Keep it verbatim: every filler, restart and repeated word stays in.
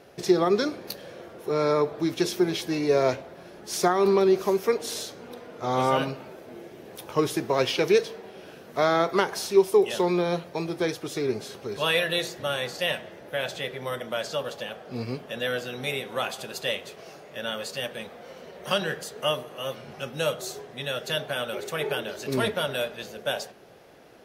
City of London. Uh, we've just finished the uh, Sound Money conference, um, hosted by Cheviot. Uh, Max, your thoughts yep. on uh, on the day's proceedings, please. Well, I introduced my stamp, Crash J P Morgan by Silver Stamp, mm-hmm. and there was an immediate rush to the stage, and I was stamping hundreds of, of, of notes, you know, ten pound notes, twenty pound notes. A twenty pound note is the best.